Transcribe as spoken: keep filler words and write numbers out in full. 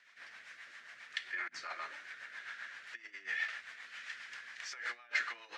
Yeah, it's not on. The psychological